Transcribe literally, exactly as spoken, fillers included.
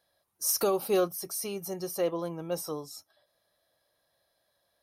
Schofield succeeds in disabling the missiles.